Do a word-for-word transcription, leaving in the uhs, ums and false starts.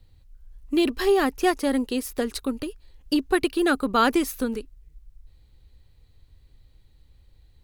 నిర్భయ అత్యాచారం కేసు తలుచుకుంటే ఇప్పటికీ నాకు బాధేస్తుంది.